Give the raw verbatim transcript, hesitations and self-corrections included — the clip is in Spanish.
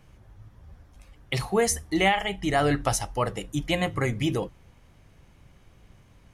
El juez le ha retirado el pasaporte y tiene prohibido